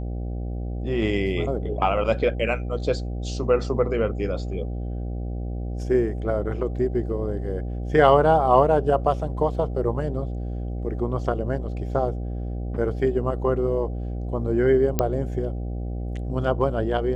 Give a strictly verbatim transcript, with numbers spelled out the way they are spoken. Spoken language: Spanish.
Y, y bueno, la verdad es que eran noches súper, súper divertidas, tío. Sí, claro, es lo típico de que... Sí, ahora, ahora ya pasan cosas, pero menos, porque uno sale menos quizás. Pero sí, yo me acuerdo cuando yo vivía en Valencia, una, bueno, ya había